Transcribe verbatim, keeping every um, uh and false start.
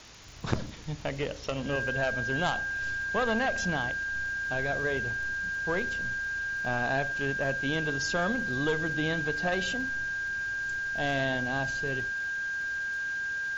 I guess. I don't know if it happens or not. Well, the next night, I got ready to preach. And, uh, after at the end of the sermon, delivered the invitation. And I said, if